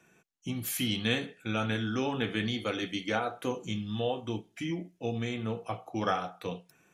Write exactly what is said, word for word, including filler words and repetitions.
Infine, l'anellone veniva levigato in modo più o meno accurato.